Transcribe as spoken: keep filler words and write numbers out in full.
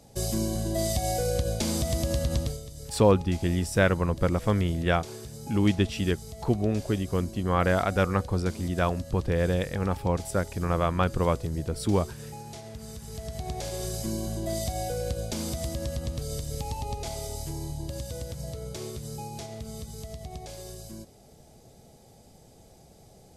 Soldi che gli servono per la famiglia, lui decide comunque di continuare a dare una cosa che gli dà un potere e una forza che non aveva mai provato in vita sua.